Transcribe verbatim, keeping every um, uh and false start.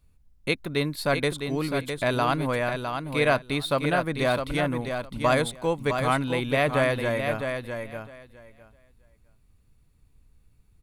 ਇੱਕ ਦਿਨ ਸਾਡੇ ਸਕੂਲ ਵਿੱਚ ਐਲਾਨ ਹੋਇਆ ਕਿ ਰਾਤੀਂ ਸਭਨਾਂ ਵਿਦਿਆਰਥੀਆਂ ਨੂੰ ਬਾਇਓਸਕੋਪ ਵਿਖਾਣ ਲਈ ਲੈ ਜਾਇਆ ਜਾਏਗਾ।